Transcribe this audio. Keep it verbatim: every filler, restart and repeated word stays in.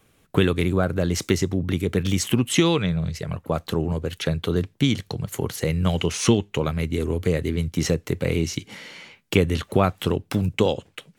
quello che riguarda le spese pubbliche per l'istruzione. Noi siamo al quattro virgola uno per cento del P I L, come forse è noto, sotto la media europea dei ventisette paesi che è del quattro virgola otto.